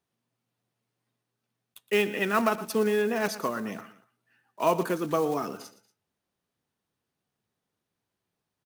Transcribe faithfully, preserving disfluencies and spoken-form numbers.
And and I'm about to tune in to NASCAR now. All because of Bubba Wallace.